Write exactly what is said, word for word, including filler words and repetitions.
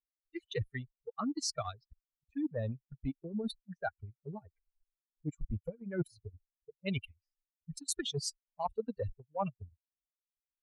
If Geoffrey were undisguised, the two men would be almost exactly alike, which would be very noticeable in any case, and suspicious after the death of one of them.